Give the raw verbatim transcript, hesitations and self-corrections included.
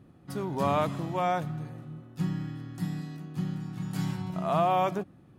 to walk away. All the